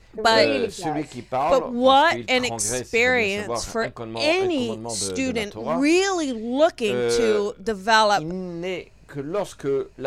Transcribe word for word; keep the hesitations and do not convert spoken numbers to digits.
But, euh, celui qui parle, but what an experience for any student really looking euh, to develop